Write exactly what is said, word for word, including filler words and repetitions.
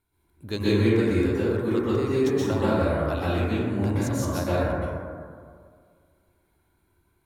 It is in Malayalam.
ഗംഗയുടെ തീരത്ത് ഒരു പ്രത്യേക ചൂടാകാരം അല്ലെങ്കിൽ മുങ്ങൽ സംസ്കാരമുണ്ട്.